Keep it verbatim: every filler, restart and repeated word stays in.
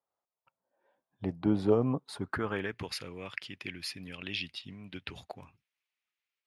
Les deux hommes se querellaient pour savoir qui était le seigneur légitime de Tourcoing.